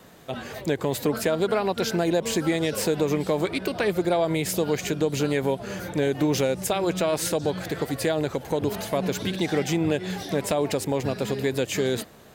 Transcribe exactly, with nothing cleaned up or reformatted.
Konstrukcja. Wybrano też najlepszy wieniec dożynkowy i tutaj wygrała miejscowość Dobrzyniewo Duże. Cały czas obok tych oficjalnych obchodów trwa też piknik rodzinny. Cały czas można też odwiedzać